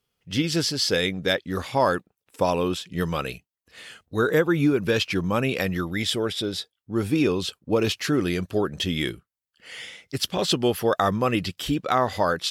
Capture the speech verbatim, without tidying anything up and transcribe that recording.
Jesus is saying that your heart follows your money. Wherever you invest your money and your resources reveals what is truly important to you. It's possible for our money to keep our hearts